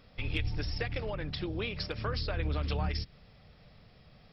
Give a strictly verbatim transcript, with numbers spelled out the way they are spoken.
It's the second one in two weeks. The first sighting was on July sixth.